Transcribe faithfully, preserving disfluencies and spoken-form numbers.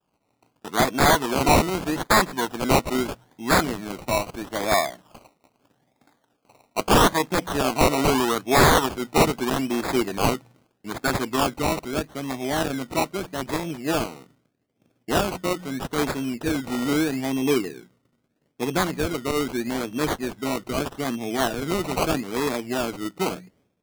But right now, the Red Army is responsible for the locals running as fast as they are. A powerful picture of Honolulu at war was reported to N B C tonight in a special broadcast direct from the Hawaii metropolis by James Wall. Wall spoke from Station Kilguru in Honolulu. For the benefit of those who may have missed this broadcast from Hawaii, here's a summary of Wall's report.